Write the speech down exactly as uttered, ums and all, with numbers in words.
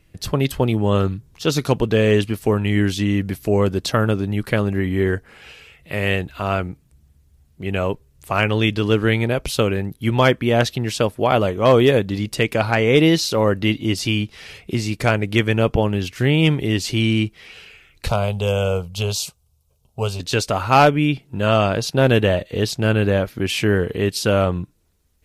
twenty twenty-one, just a couple days before New Year's Eve, before the turn of the new calendar year, and I'm, you know, finally delivering an episode. And you might be asking yourself why, like, oh yeah, did he take a hiatus, or did is he is he kind of giving up on his dream? Is he kind of just, was it just a hobby? Nah, it's none of that. It's none of that for sure. It's um